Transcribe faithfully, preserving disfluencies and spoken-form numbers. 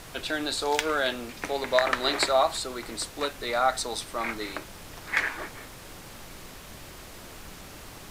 I'm going to turn this over and pull the bottom links off so we can split the axles from the